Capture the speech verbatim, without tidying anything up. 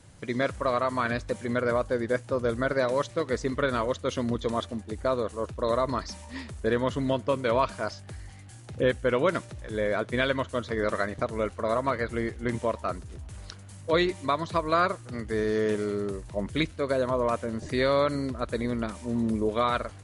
primer programa en este primer debate directo del mes de agosto, que siempre en agosto son mucho más complicados los programas. Tenemos un montón de bajas. Eh, pero bueno, le, al final hemos conseguido organizarlo el programa, que es lo, lo importante. Hoy vamos a hablar del conflicto que ha llamado la atención, ha tenido una, un lugar